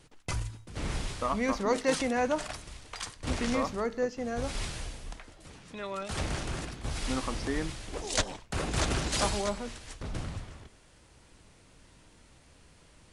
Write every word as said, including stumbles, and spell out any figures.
مية وسبعة وثلاثين هذا في مية وسبعة وثلاثين هذا شنو هو؟ اثنين وخمسين اخو واحد